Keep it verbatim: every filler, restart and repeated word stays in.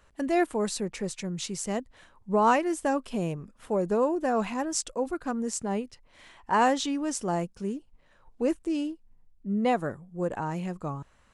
And therefore, Sir Tristram, she said, ride as thou came, for though thou hadst overcome this knight, as ye was likely, with thee never would I have gone.